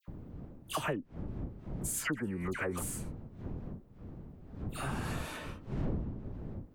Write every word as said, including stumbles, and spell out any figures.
はい、すぐに向かいます。